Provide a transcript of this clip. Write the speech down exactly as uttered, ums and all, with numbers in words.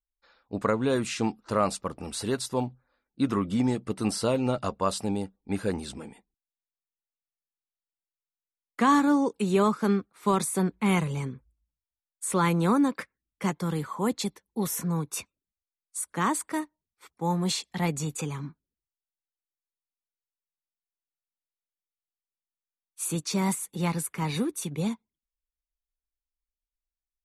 управляющим транспортным средством и другими потенциально опасными механизмами. Карл Йохан Форсен Эрлин. Слоненок, который хочет уснуть. Сказка в помощь родителям. Сейчас я расскажу тебе